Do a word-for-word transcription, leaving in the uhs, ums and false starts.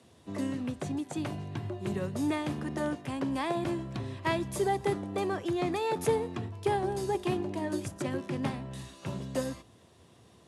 みちみちいろんなことを考える。あいつはとっても嫌なやつ。今日は喧嘩をしちゃうかな。